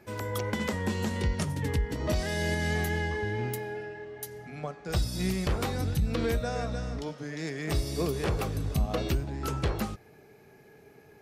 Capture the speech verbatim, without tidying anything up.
මට හීනයක් වෙලා ඔබේ ඔය ආදරේ